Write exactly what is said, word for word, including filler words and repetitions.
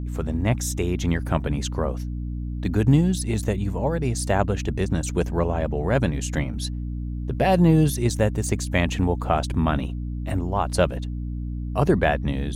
for the next stage in your company's growth. The good news is that you've already established a business with reliable revenue streams. The bad news is that this expansion will cost money, and lots of it. Other bad news